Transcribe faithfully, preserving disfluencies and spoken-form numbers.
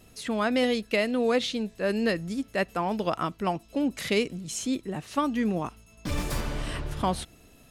américaine, Washington dit attendre un plan concret d'ici la fin du mois. François